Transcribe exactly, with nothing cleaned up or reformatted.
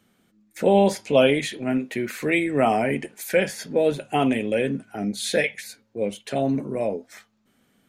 Fourth place went to Free Ride, fifth was Anilin and sixth was Tom Rolfe.